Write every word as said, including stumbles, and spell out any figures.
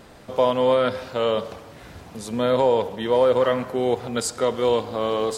Pánové, z mého bývalého ranku dneska byl